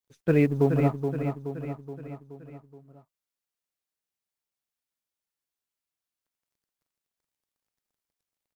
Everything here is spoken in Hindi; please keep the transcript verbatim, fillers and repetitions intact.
जसप्रीत बुमराह